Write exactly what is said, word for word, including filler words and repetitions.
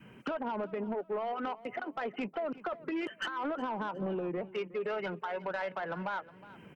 รถเฮามันเป็นหกล้อเนาะไอ้ข้างไปสิบต้นก็ปีดเฮารถเฮาหักหมดเลยเด้ติดอยู่เด้อยังไปบ่ได้ไปลำบาก